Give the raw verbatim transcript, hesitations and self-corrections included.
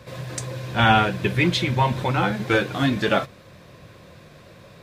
uh, DaVinci one point oh, but I ended up